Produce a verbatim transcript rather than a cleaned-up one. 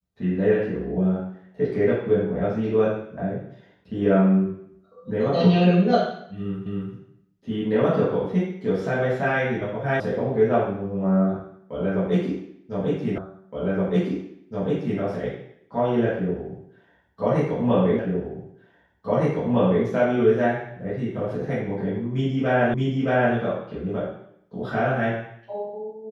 thì đây là kiểu ờ, thiết kế độc quyền của lờ giê luôn đấy. Thì ờm, nếu mà Tớ cậu nhớ đúng rồi. ừ, ừ. Thì nếu mà kiểu cậu thích kiểu side by side thì nó có hai, sẽ có một cái dòng ờ, gọi là dòng X ý. Dòng X thì nó gọi là dòng X ý. Dòng X thì nó sẽ coi như là kiểu có thể cậu mở cái kiểu có thể cậu mở cái Xtraview đấy ra đấy, thì nó sẽ thành một cái mini bar mini bar cho cậu kiểu như vậy, cũng khá là hay. Ồ.